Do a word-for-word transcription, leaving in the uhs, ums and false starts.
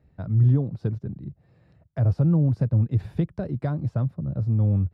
million selvstændige. Er der så nogen, sat nogle effekter i gang i samfundet? Altså nogle